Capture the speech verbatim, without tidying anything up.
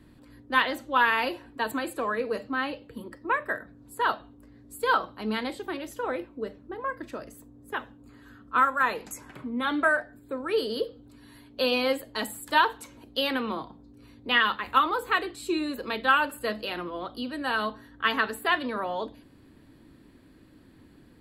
That is why, that's my story with my pink marker. So, still, I managed to find a story with my marker choice. So, all right, number three is a stuffed animal. Now, I almost had to choose my dog stuffed animal, even though I have a seven-year-old.